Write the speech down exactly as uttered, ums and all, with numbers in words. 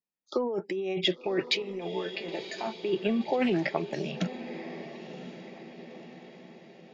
School at the age of fourteen to work at a coffee importing company.